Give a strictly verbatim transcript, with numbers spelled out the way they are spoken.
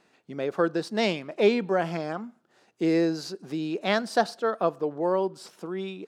You may have heard this name. Abraham is the ancestor of the world's three